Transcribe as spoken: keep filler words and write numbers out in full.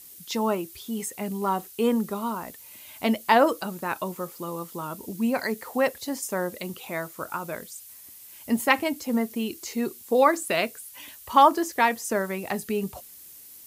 joy, peace, and love in God. And out of that overflow of love, we are equipped to serve and care for others. In Second Timothy two, four, six, Paul describes serving as being